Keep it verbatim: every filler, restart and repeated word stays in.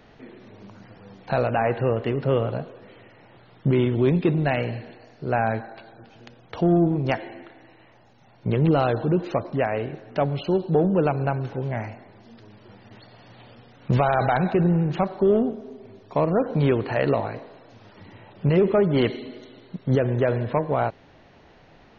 hay là đại thừa tiểu thừa đó. Vì quyển kinh này là thu nhặt những lời của Đức Phật dạy trong suốt bốn mươi lăm năm của Ngài. Và bản kinh Pháp Cú có rất nhiều thể loại. Nếu có dịp dần dần Pháp Hòa